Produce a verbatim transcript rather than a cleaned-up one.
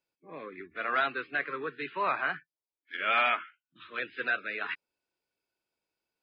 Oh, you've been around this neck of the woods before, huh? Yeah. Oh, incidentally, I...